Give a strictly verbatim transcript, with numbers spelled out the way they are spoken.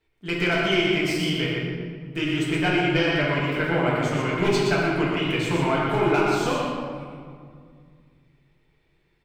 Le terapie intensive degli ospedali di Bergamo e di Cremona, che sono le due città più colpite, sono al collasso.